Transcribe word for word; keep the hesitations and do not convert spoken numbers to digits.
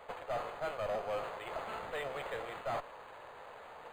South Penn Metal was the same weekend we stopped